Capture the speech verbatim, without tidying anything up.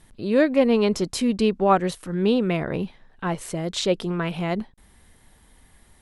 "You're getting into too deep waters for me, Mary," I said, shaking my head.